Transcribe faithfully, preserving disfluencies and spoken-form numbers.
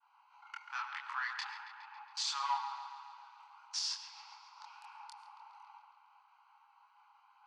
That'd be great. So, let's see.